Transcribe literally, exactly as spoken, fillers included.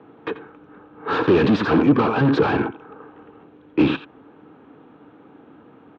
Ja, dies kann überall sein. Ich